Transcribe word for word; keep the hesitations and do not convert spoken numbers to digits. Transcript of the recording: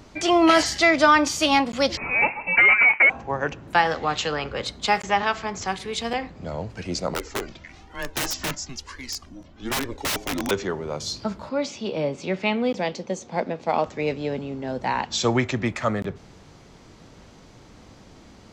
Mustard on sandwich. Word. Violet, watch your language. Jack, is that how friends talk to each other? No, but he's not my friend. Alright, that's for instance preschool. You're not even qualified to live here with us. Of course he is. Your family's rented this apartment for all three of you, and you know that. So we could be coming to...